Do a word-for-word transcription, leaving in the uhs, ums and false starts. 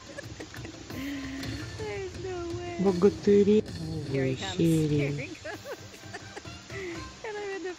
There's no way. Here he comes. Here he goes. And I'm in the